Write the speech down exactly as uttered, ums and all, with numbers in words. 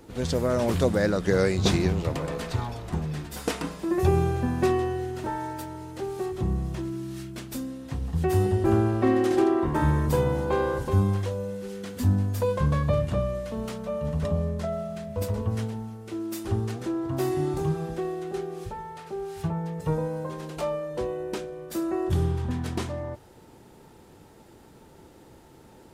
Questo brano è molto bello che ho inciso.